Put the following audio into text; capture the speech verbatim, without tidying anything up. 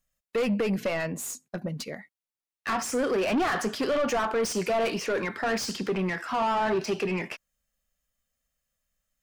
big, big fans of Mintier. Absolutely. And yeah, it's a cute little dropper. So you get it, you throw it in your purse, you keep it in your car, you take it in your